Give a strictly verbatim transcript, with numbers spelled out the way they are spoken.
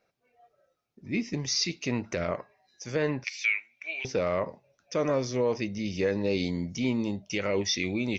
Deg temsikent-a, tban-d tṛewwut-a d tanaẓurt i d-igan ayendin n tiɣawsiwin icebḥen.